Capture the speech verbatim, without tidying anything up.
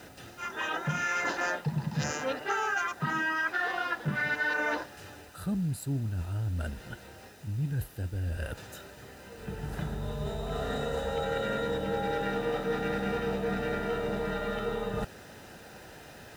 خمسون عاما من الثبات.